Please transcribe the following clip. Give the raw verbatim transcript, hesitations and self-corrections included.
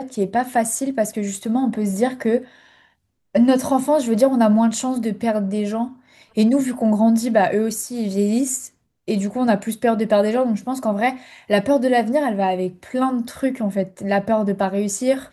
qui est pas facile parce que justement, on peut se dire que notre enfance, je veux dire, on a moins de chances de perdre des gens. Et nous, vu qu'on grandit, bah, eux aussi, ils vieillissent. Et du coup, on a plus peur de perdre des gens. Donc, je pense qu'en vrai, la peur de l'avenir, elle va avec plein de trucs, en fait. La peur de pas réussir,